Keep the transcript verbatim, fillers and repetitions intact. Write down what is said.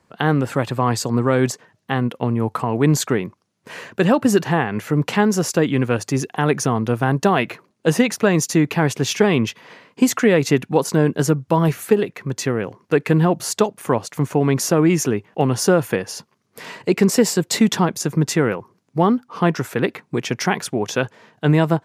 and the threat of ice on the roads and on your car windscreen. But help is at hand from Kansas State University's Alexander Van Dyke. As he explains to Caris Lestrange, he's created what's known as a biphilic material that can help stop frost from forming so easily on a surface. It consists of two types of material. One, hydrophilic, which attracts water, and the other,